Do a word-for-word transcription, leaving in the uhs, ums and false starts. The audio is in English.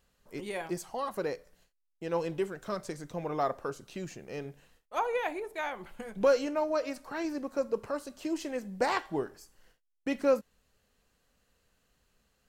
It, yeah. It's hard for that, you know, in different contexts, it come with a lot of persecution. And oh, yeah, he's got... But you know what? It's crazy because the persecution is backwards. Because